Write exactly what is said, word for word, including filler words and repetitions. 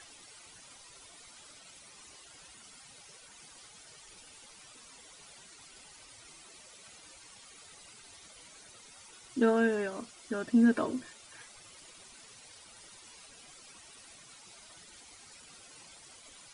有有有有听得懂。